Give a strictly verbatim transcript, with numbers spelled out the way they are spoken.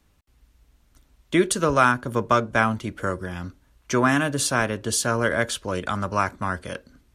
Due to the lack of a bug bounty program, Joanna decided to sell her exploit on the black market.